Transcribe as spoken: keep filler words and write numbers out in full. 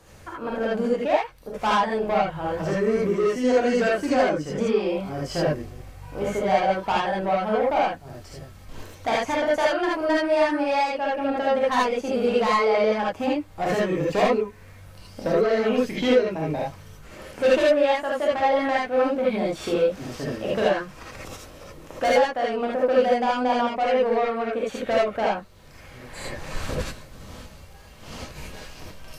मतलब दूध के उत्पादन बढ़ल। अच्छा जी, विदेशी वाली जर्सी गाय छै जी। अच्छा दीदी, इससे ज्यादा उत्पादन बढ़ल ओकर। अच्छा त अच्छा तो चलू ना कुंदन में हम ये करके मतलब दिखा दे छी दीदी गाय ले ले हथिन। अच्छा दीदी चलू चलो हम सीखिए लेंगे। देखिए भैया सबसे पहले हम एप्रोन पहने छिए। एकरा कला त मतलब कोई गंदा उंदा ना पड़े, गोबर गोबर के छिड़काव का।